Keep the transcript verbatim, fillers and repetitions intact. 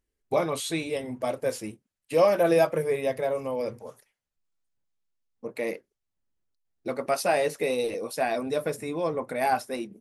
Bueno, sí, en parte sí. Yo en realidad preferiría crear un nuevo deporte, porque lo que pasa es que, o sea, un día festivo lo creaste y